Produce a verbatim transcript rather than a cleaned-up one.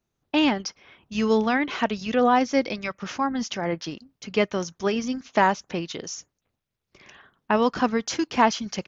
And you will learn how to utilize it in your performance strategy to get those blazing fast pages. I will cover two caching techniques